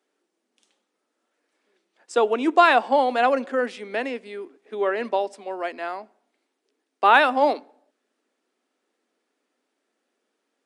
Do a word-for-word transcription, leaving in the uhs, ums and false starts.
So when you buy a home, and I would encourage you, many of you who are in Baltimore right now, buy a home.